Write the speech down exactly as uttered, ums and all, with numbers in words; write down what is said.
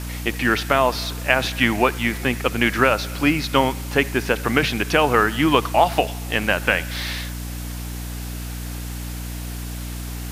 If your spouse asks you what you think of the new dress, please don't take this as permission to tell her you look awful in that thing.